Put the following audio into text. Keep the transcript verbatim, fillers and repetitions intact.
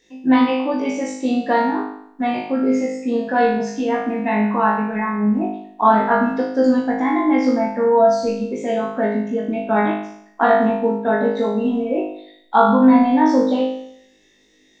मैंने खुद इस स्कीम का ना मैंने खुद इस स्कीम का यूज़ किया अपने ब्रांड को आगे बढ़ाने में। और अभी तक तो तुम्हें पता है ना, मैं ज़ोमैटो और स्विगी पे सेल ऑफ कर रही थी अपने प्रोडक्ट्स और अपने फूड प्रोडक्ट जो भी है मेरे। अब मैंने ना सोचा